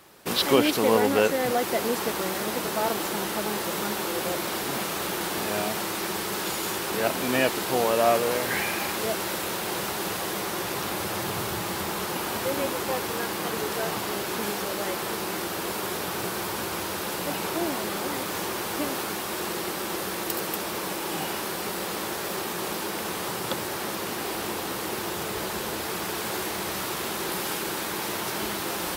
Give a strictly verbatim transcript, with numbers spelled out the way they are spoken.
Squished a little bit. I like that newspaper. Look at the bottom, it's kind of covering up the front a little bit. Yeah. Yeah, we may have to pull it out of there. Yep. They may just have enough time to go to the trees or like. It's cool, nice.